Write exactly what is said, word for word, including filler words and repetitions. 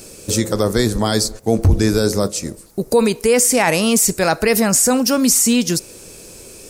agir cada vez mais com o poder legislativo. O Comitê Cearense pela Prevenção de Homicídios